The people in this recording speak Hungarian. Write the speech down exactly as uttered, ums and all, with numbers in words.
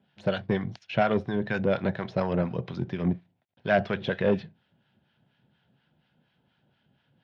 szeretném sározni őket, de nekem számomra nem volt pozitív, amit lehet, hogy csak egy.